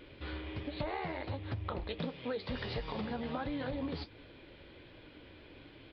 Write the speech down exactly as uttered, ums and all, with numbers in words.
Eh, con que tú fuiste el que se comió a mi marido y mis...